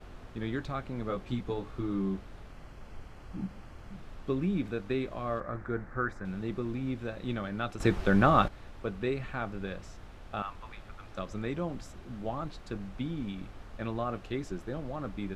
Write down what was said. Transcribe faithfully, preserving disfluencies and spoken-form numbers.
You know, you're talking about people who believe that they are a good person, and they believe that, you know, and not to say that they're not, but they have this um, belief in themselves, and they don't want to be, in a lot of cases, they don't want to be the